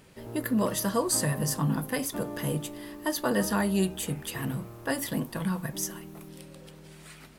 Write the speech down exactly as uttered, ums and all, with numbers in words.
You can watch the whole service on our Facebook page as well as our YouTube channel, both linked on our website.